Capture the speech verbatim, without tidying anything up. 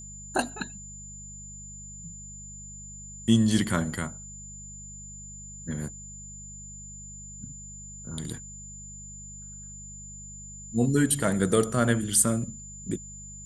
İncir kanka. Evet, öyle. Onda üç kanka. Dört tane bilirsen